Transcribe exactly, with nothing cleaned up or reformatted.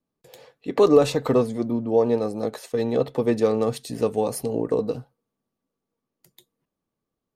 "I Podlasiak rozwiódł dłonie na znak swej nieodpowiedzialności za własną urodę."